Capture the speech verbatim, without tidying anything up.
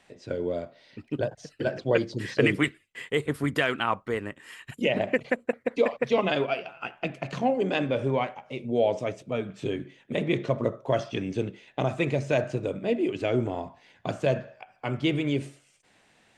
So uh, let's let's wait and see. And if we if we don't, I'll bin it. Yeah, Jono, I, I I can't remember who I it was I spoke to. Maybe a couple of questions, and and I think I said to them, maybe it was Omar. I said, I'm giving you